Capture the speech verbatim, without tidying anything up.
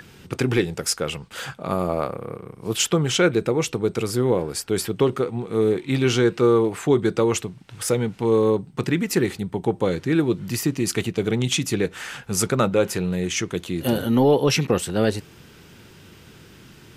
потребления, так скажем. А вот что мешает для того, чтобы это развивалось? То есть вот только или же это фобия того, что сами потребители их не покупают, или вот действительно есть какие-то ограничители законодательные, еще какие-то? Ну, очень просто. Давайте